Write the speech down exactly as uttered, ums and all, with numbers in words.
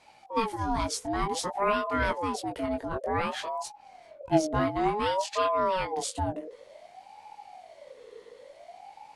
Nevertheless, the modus operandi of these mechanical operations is by no means generally understood.